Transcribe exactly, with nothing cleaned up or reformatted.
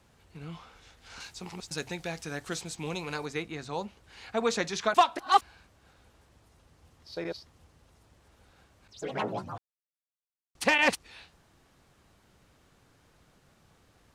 You know, sometimes I think back to that Christmas morning when I was eight years old. I wish I just got fucked up. Say this. Ted!